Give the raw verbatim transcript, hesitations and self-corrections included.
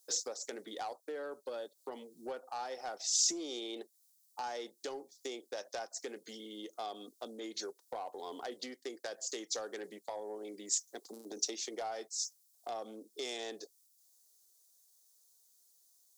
that's going to be out there. But from what I have seen, I don't think that that's going to be um, a major problem. I do think that states are going to be following these implementation guides. Um, and